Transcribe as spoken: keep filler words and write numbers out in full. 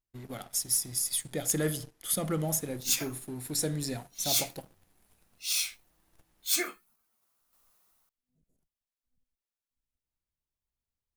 Et voilà, c'est c'est- c'est super, c'est la vie. Tout simplement, c'est la vie. Faut, faut, faut s'amuser, hein. C'est important.